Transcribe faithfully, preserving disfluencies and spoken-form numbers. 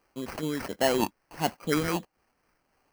or toys that they have created.